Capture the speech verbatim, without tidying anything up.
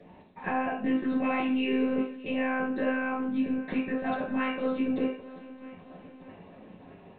Uh, this is Y News, and um, you can check this out at Michael's YouTube.